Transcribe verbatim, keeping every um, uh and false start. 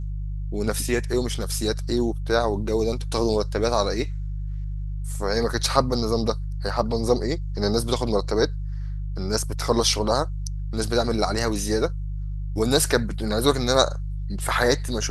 ونفسيات ايه ومش نفسيات ايه وبتاع والجو ده، انتوا بتاخدوا مرتبات على ايه. فهي ما كانتش حابه النظام ده. هي حابه نظام ايه؟ ان الناس بتاخد مرتبات، الناس بتخلص شغلها، الناس بتعمل اللي عليها والزياده. والناس كانت بت... أنا عايز اقول لك ان انا في حياتي ما